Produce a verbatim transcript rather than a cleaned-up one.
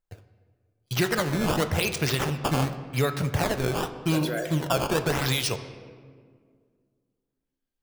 you're going to lose your page position to your competitors who, right. who are business as usual.